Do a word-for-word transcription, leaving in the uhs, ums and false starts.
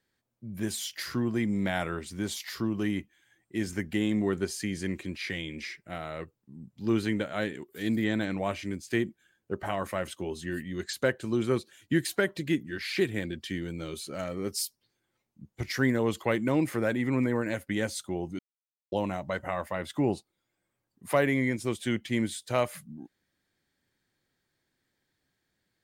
this truly matters. This truly is the game where the season can change. Uh, losing to I, Indiana and Washington State, they're Power Five schools. You you expect to lose those. You expect to get your shit handed to you in those. Uh, that's Petrino was quite known for that. Even when they were an F B S school, blown out by Power Five schools. Fighting against those two teams, tough.